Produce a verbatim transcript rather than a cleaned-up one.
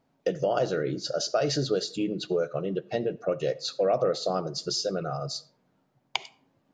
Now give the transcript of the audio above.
Advisories are spaces where students work on independent projects or other assignments for seminars.